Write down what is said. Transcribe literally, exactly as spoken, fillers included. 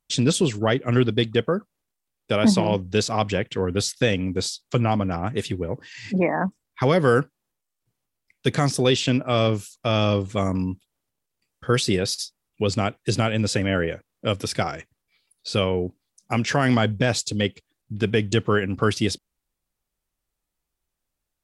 This was right under the Big Dipper that I mm-hmm. saw this object or this thing, this phenomena, if you will. Yeah. However, the constellation of of um, Perseus was not is not in the same area of the sky. So I'm trying my best to make the Big Dipper and Perseus